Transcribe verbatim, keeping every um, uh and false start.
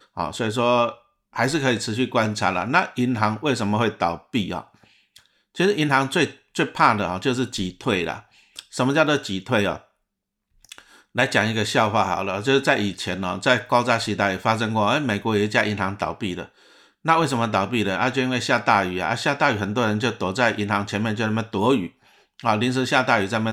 好，所以说还是可以持续观察啦。那银行为什么会倒闭啊？其实银行最最怕的啊就是挤退啦。什么叫做挤退啊？来讲一个笑话好了，就是在以前哦，在高扎时代也发生过，哎，美国有一家银行倒闭了。那为什么倒闭了？啊，就因为下大雨啊，啊下大雨很多人就躲在银行前面就在那边躲雨啊，临时下大雨在那边